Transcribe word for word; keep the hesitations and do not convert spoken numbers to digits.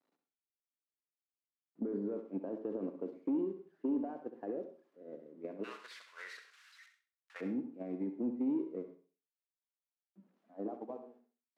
بالظبط، انت عايز تفهم القصه. في في بعض الحاجات آه، بيعملوها قصه كويسه، فاهمني؟ يعني بيكون في آه، هيلعبوا بعض